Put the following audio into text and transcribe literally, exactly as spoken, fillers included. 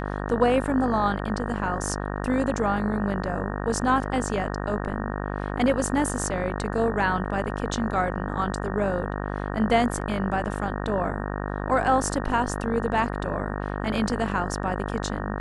The way from the lawn into the house, through the drawing-room window, was not as yet open, and it was necessary to go round by the kitchen garden onto the road, and thence in by the front door, or else to pass through the back door, and into the house by the kitchen.